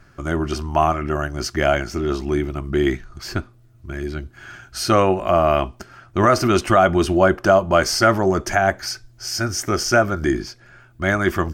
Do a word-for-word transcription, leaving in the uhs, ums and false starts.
And they were just monitoring this guy instead of just leaving him be. Amazing. So uh, the rest of his tribe was wiped out by several attacks since the seventies, mainly from